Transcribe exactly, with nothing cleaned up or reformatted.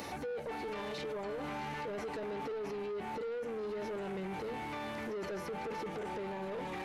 de Okinawa, Chihuahua, que básicamente los divide tres millas solamente. Está súper súper pegado.